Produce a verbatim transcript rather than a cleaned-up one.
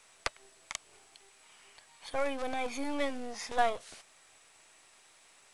Sorry, when I zoom in, it's like